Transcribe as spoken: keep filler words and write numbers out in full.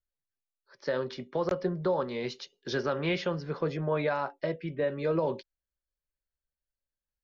Chcę ci poza tym donieść, że za miesiąc wychodzi moja epidemiologii.